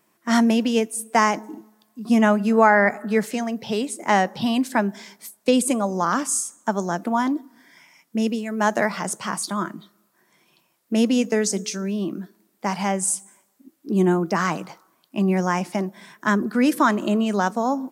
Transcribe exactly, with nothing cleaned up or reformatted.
Uh, maybe it's that, you know, you are, you're feeling pace, uh, pain from facing a loss of a loved one. Maybe your mother has passed on. Maybe there's a dream that has, you know, died in your life. And um, grief on any level